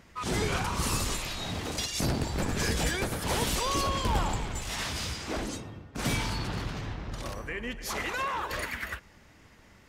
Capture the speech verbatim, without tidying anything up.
派手に散りな。